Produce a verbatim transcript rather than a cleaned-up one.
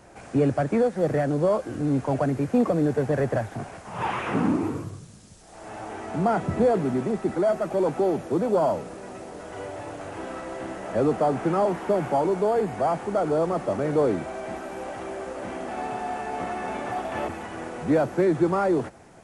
Y el partido se reanudó con cuarenta y cinco minutos de retraso. Macedo de bicicleta colocou tudo igual. Resultado final, São Paulo dois, Vasco da Gama também dois. Dia seis de maio.